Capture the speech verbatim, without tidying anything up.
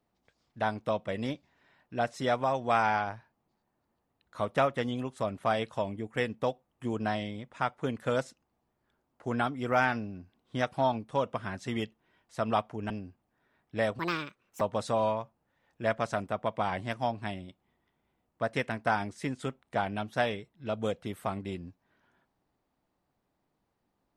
ดังต่อไปนี้รัสเซียเว้าว่าเขาเจ้าจะยิงลูกศรไฟของยูเครนตกอยู่ในภาคพื้นเคิร์สผู้นำอิหร่านเรียกร้องโทษประหารชีวิตสำหรับผู้นั้นและหัวหน้าสปสและพระสันตะปาปาเรียกร้องให้ประเทศต่างๆสิ้นสุดการนําใช้ระเบิดที่ฝังดิน